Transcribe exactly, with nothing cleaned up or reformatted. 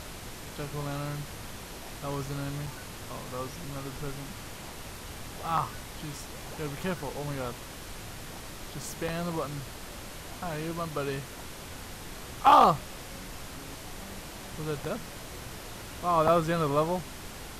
Jack-o'-lantern. That was an enemy. Oh, that was another present. Ah, jeez. Gotta be careful. Oh my god. Just spam the button. Hi, you're my buddy. Ah! Was that death? Wow, that was the end of the level?